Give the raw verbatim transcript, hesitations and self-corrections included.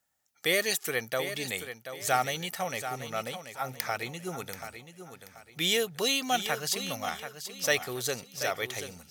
बे रेस्टुरेन्टआव दिनै जानायनि थावनायखौ नुनानै आं थारैनो गोमोदोंमोन। बेयो बै मानथाखोसिम नङा जायखौ जों जाबाय थायोमोन।